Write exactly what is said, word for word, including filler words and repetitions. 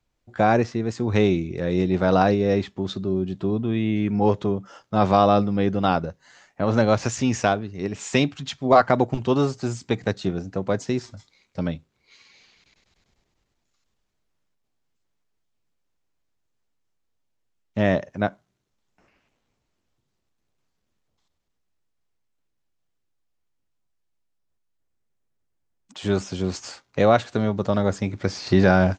cara, esse aí vai ser o rei. Aí ele vai lá e é expulso do, de tudo e morto na vala no meio do nada. É uns negócios assim, sabe? Ele sempre, tipo, acaba com todas as suas expectativas. Então pode ser isso, né? Também. É, na- justo, justo. Eu acho que também vou botar um negocinho aqui pra assistir já.